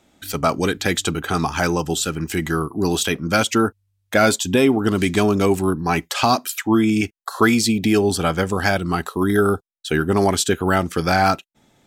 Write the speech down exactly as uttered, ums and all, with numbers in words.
about what it takes to become a high-level seven-figure real estate investor. Guys, today we're going to be going over my top three crazy deals that I've ever had in my career, so you're going to want to stick around for that.